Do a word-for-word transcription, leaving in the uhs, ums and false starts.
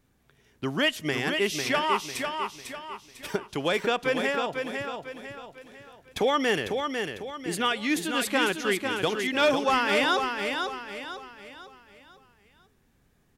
The rich man the rich is man shocked, is shocked, shocked, shocked to wake up in hell, tormented. tormented. He's not used He's to this kind of treatment. Don't you know who I am?